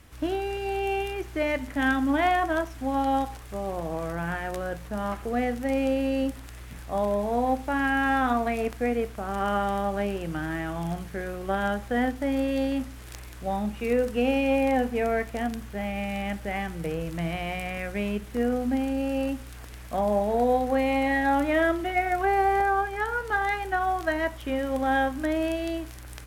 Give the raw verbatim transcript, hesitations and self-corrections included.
He said, come, let us walk, for I would talk with thee. Oh, Polly, pretty Polly, my own true love, says he, won't you give your consent and be married to me? Oh, William, dear William, I know that you love me.